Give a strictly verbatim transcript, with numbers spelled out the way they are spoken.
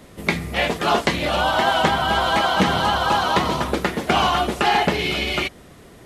¡Explosión!